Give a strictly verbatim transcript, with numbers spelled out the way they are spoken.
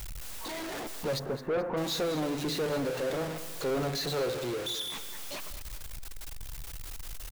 L'estació consta d'un edifici arran de terra que dóna accés a les vies.